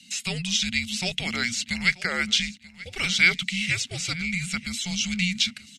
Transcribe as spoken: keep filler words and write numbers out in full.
Gestão dos Direitos Autorais pelo ECAD, um projeto que responsabiliza pessoas jurídicas